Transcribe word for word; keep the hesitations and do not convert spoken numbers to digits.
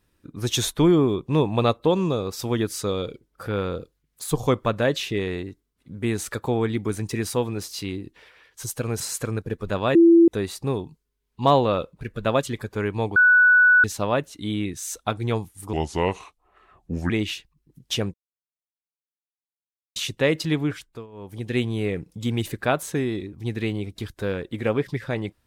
зачастую, ну, монотонно сводится к сухой подаче, без какого-либо заинтересованности со стороны, со стороны преподавателя. То есть, ну, мало преподавателей, которые могут рисовать и с огнем в глазах увлечь чем-то. Считаете ли вы, что внедрение геймификации, внедрение каких-то игровых механик